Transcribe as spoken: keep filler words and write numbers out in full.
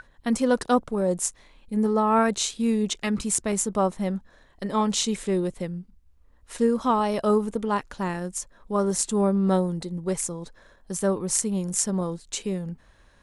and he looked upwards in the large, huge, empty space above him, and on she flew with him. Flew high over the black clouds, while the storm moaned and whistled, as though it were singing some old tune.